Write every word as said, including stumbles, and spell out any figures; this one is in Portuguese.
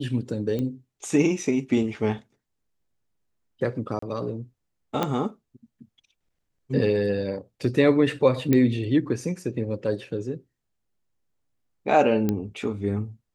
Pismo também, Sim, sim, hipismo, é. que é com cavalo, né? Aham. Hum. É, tu tem algum esporte meio de rico assim que você tem vontade de fazer? Cara, deixa eu ver.